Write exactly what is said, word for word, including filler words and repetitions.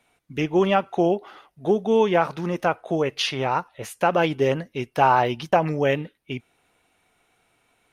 Begoñako gogo jardunetako etxea eztabaiden eta egitamuen